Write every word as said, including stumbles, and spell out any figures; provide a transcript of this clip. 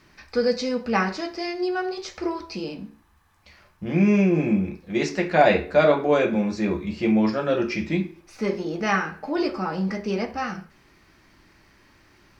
Toda če ju plačate, nimam nič proti. Mmm, veste kaj, kar oboje bom vzel, jih je možno naročiti? Seveda, koliko in katere pa?